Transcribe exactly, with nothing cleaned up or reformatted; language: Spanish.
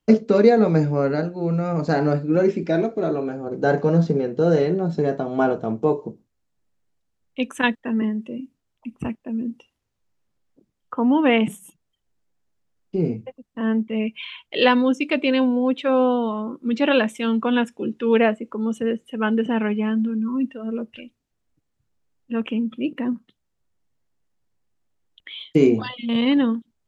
historia, a lo mejor algunos, o sea, no es glorificarlo, pero a lo mejor dar conocimiento de él no sería tan malo tampoco. Exactamente, exactamente. ¿Cómo ves? Sí, Interesante. La música tiene mucho, mucha relación con las culturas y cómo se, se van desarrollando, ¿no? Y todo lo que, lo que implica. sí. Bueno.